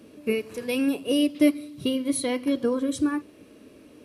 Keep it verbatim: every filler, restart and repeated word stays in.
Huttelingen eten geeft de suikerdosismaak.